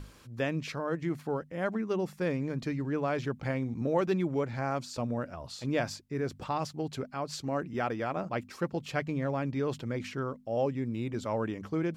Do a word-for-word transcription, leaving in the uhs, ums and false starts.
then charge you for every little thing until you realize you're paying more than you would have somewhere else. And yes, it is possible to outsmart yada yada, like triple checking airline deals to make sure all you need is already included.